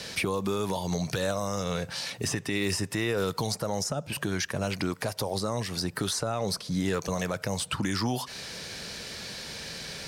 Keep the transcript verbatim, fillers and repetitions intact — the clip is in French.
puis oh, bah, voir mon père. Hein, et c'était, c'était constamment ça, puisque jusqu'à l'âge de quatorze ans, je faisais que ça. On skiait pendant les vacances tous les jours.